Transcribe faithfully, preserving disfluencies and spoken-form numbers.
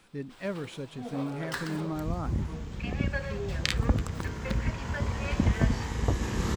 Did ever such a thing happen in my life?